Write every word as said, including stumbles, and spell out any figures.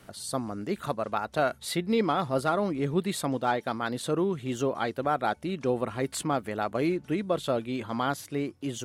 सम्बन्धी खबरबाट सिडनीमा हजारौं यहुदी समुदायका मानिसहरू हिजो आइतबार राति डोभर हाइट्समा भेला भई दुई वर्ष अघि हमासले